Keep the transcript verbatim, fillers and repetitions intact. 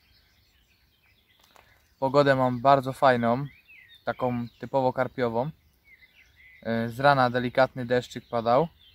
Pogodę mam bardzo fajną, taką typowo karpiową. Z rana delikatny deszczyk padał.